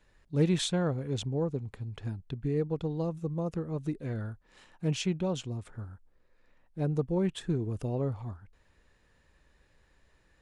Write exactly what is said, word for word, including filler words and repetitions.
Lady Sarah is more than content to be able to love the mother of the heir, and she does love her, and the boy too with all her heart.